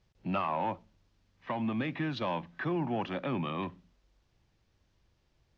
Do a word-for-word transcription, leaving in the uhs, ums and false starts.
Now, from the makers of Cold Water Omo,